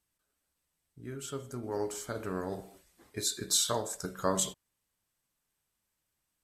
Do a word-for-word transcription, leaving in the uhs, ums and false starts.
Use of the word "federal" is itself the cause.